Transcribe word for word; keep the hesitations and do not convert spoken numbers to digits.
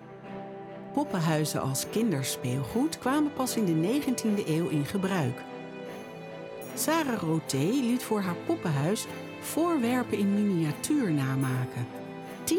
Poppenhuizen als kinderspeelgoed kwamen pas in de negentiende eeuw in gebruik. Sarah Roté liet voor haar poppenhuis voorwerpen in miniatuur namaken.